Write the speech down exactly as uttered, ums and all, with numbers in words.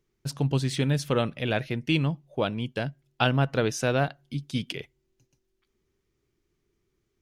Las composiciones fueron El Argentino, Juanita, Alma atravesada y Quique.